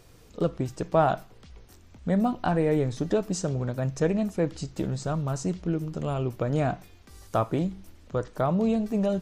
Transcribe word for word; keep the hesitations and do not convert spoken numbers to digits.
lebih cepat. Memang area yang sudah bisa menggunakan jaringan lima G di Indonesia masih belum terlalu banyak. Tapi, buat kamu yang tinggal